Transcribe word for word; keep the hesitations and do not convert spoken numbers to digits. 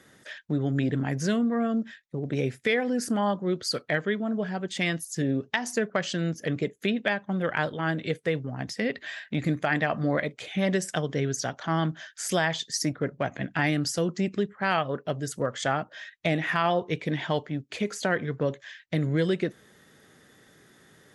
We will meet in my Zoom room. It will be a fairly small group, so everyone will have a chance to ask their questions and get feedback on their outline if they want it. You can find out more at CandiceLDavis.com slash secret weapon. I am so deeply proud of this workshop and how it can help you kickstart your book and really get